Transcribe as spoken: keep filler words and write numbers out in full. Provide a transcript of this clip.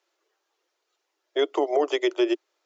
ютуб мультики для детей